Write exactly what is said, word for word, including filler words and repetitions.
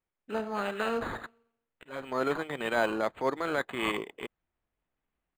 Las modelos, las modelos en general, la forma en la que